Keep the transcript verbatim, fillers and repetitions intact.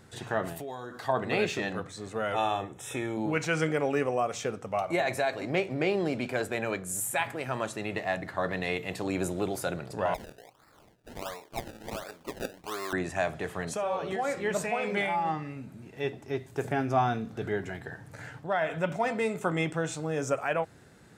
to carbonate. for carbonation purposes, right? Um, to which isn't going to leave a lot of shit at the bottom. Yeah, exactly. Ma mainly because they know exactly how much they need to add to carbonate and to leave as little sediment as possible. Right. Breweries have different. So you're, point, you're saying being, um, it it depends on the beer drinker. Right. The point being for me personally is that I don't